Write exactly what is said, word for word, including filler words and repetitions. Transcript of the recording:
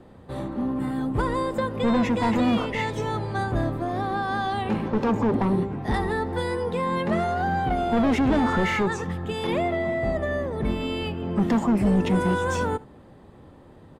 无论是发生任何事情，我都会帮你。无论是任何事情，我都会与你站在一起。